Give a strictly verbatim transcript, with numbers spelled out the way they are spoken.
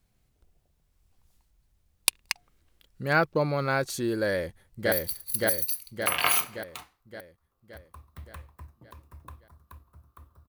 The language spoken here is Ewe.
Míakpɔ mɔnatsi le ga ga ga ga ga ga ga.